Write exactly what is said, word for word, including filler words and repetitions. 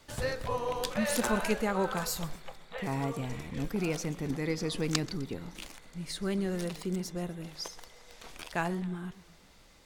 No sé por qué te hago caso. Calla, no querías entender ese sueño tuyo. Mi sueño de delfines verdes. Calma,